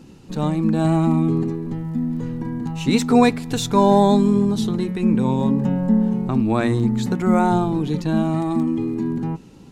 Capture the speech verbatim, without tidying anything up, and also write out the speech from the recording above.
Time down. She's quick to scorn the sleeping dawn and wakes the drowsy town.